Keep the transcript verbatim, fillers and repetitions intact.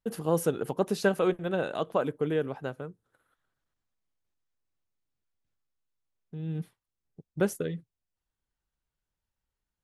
فخلاص فقدت الشغف قوي ان انا اقرا للكليه لوحدها، فاهم. مم. بس ايه.